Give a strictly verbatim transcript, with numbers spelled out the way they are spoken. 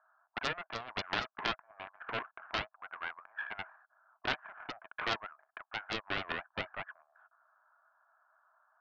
Many David Wright Party may be forced to fight with the revolutionists. I should think it cowardly to preserve my life by such means.